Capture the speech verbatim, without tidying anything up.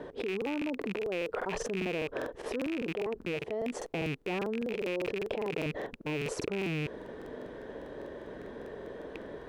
He ran like a boy across the meadow, through the gap in the fence, and down the hill to the cabin by the spring.